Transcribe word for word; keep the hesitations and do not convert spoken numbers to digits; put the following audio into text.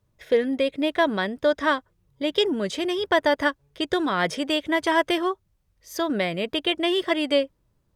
Film देखने का मन तो था, लेकिन मुझे नहीं पता था कि तुम आज ही देखना चाहते हो, सो मैंने टिकट नहीं खरीदे।